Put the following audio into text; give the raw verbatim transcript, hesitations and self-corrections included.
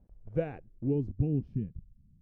That was bullshit.